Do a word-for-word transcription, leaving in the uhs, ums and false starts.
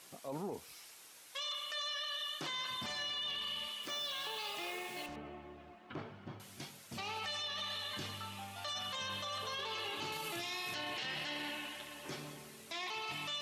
El blues.